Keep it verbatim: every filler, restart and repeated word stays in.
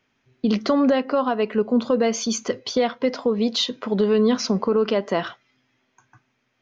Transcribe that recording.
Il tombe d'accord avec le contrebassiste Pierre Petrovitch pour devenir son colocataire.